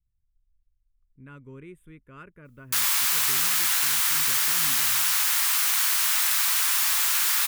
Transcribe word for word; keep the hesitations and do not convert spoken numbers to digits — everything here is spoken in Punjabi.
ਨਾਗੋਰੀ ਸਵੀਕਾਰ ਕਰਦਾ ਹੈ ਅਤੇ ਦੋਵਾਂ ਵਿਚਕਾਰ ਸਮਝੌਤਾ ਹੁੰਦਾ ਹੈ।